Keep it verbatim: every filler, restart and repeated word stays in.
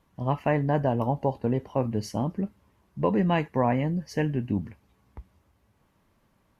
Rafael Nadal remporte l'épreuve de simple, Bob et Mike Bryan celle de double.